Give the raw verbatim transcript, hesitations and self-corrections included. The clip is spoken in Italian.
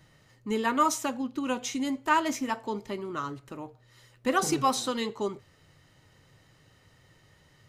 Nella nostra cultura occidentale si racconta in un altro, però Come si possono incontrare.